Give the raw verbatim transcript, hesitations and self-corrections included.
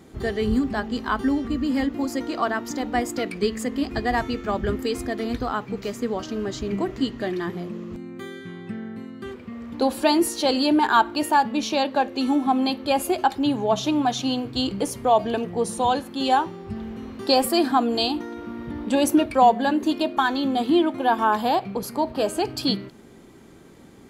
कर रही हूँ ताकि आप लोगों की भी हेल्प हो सके और आप स्टेप बाय स्टेप देख सकें अगर आप ये प्रॉब्लम फेस कर रहे हैं तो आपको कैसे वॉशिंग मशीन को ठीक करना है। तो फ्रेंड्स चलिए मैं आपके साथ भी शेयर करती हूँ हमने कैसे अपनी वॉशिंग मशीन की इस प्रॉब्लम को सॉल्व किया, कैसे हमने जो इसमें प्रॉब्लम थी कि पानी नहीं रुक रहा है उसको कैसे ठीक।